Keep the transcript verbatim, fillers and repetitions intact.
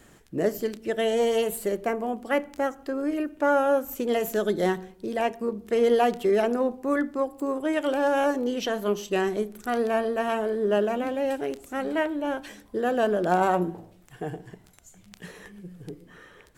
Monsieur le curé, c'est un bon prêtre partout où il passe, il ne laisse rien. Il a coupé la queue à nos poules pour couvrir la niche à son chien. Et tralala, la la la la, et tralala, la la la la.